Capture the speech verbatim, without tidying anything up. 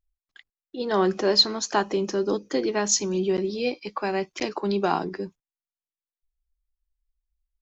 Inoltre sono state introdotte diverse migliorie e corretti alcuni bug.